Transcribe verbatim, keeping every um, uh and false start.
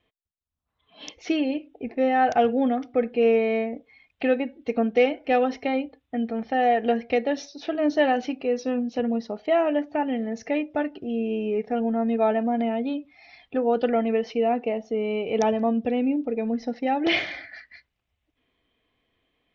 Sí, hice a- algunos porque creo que te conté que hago skate, entonces los skaters suelen ser así, que suelen ser muy sociables, tal, en el skatepark y hice algunos amigos alemanes allí. Luego otro en la universidad que es eh, el alemán premium porque es muy sociable.